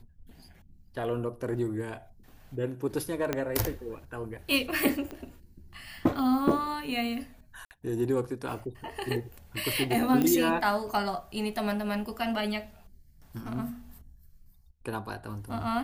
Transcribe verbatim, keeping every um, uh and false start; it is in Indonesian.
calon dokter juga. Dan putusnya gara-gara itu coba tahu nggak? Oh iya ya. Ya jadi waktu itu aku aku sibuk emang sih kuliah. tahu kalau ini teman-temanku kan banyak. Mm-mm. Uh-uh. Kenapa teman-teman? Uh-uh.